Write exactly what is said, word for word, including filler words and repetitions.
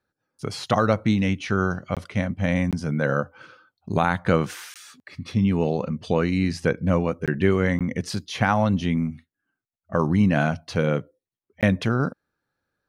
the startup-y nature of campaigns and their lack of continual employees that know what they're doing. It's a challenging arena to enter.